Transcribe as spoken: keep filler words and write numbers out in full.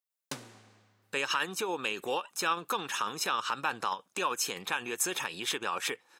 北韩就美国将更长向韩半岛调遣战略资产一事表示，